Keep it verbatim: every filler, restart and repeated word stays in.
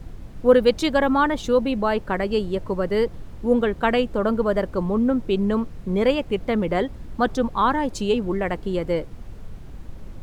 ஒரு வெற்றிகரமான ஷோபி பாய் கடையை இயக்குவது உங்கள் கடை தொடங்குவதற்கு முன்னும் பின்னும் நிறைய திட்டமிடல் மற்றும் ஆராய்ச்சியை உள்ளடக்கியது.